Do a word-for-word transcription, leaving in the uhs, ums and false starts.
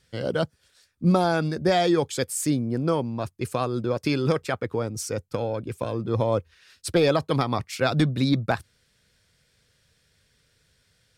är det. Men det är ju också ett signum att ifall du har tillhört Chapecoense ett tag, ifall du har spelat de här matcherna, du blir bättre.